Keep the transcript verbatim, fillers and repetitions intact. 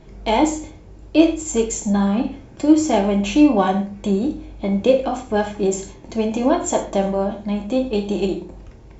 S eight six nine two seven three one T and date of birth is twenty one September nineteen eighty eight.